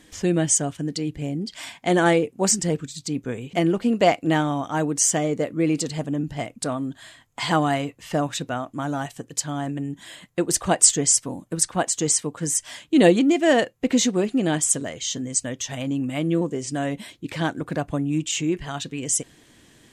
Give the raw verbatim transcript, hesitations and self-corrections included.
threw myself in the deep end and I wasn't able to debrief. And looking back now, I would say that really did have an impact on how I felt about my life at the time. And it was quite stressful. It was quite stressful because, you know, you never, because you're working in isolation, there's no training manual, there's no, you can't look it up on YouTube, how to be a